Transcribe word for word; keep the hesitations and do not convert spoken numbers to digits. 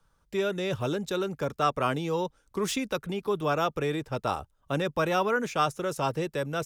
અને હલનચલન કરતા પ્રાણીઓ કૃષિ તકનીકો દ્વારા પ્રેરિત હતા અને પર્યાવરણશાસ્ત્ર સાથે તેમના